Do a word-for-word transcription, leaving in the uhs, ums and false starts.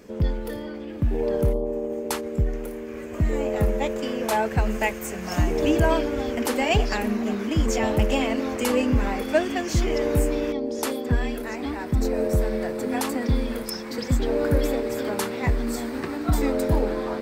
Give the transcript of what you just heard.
I'm Becky, welcome back to my vlog, and today I'm in Lijiang again doing my photo shoots. This time I have chosen the Tibetan traditional crucifix from hat to tool.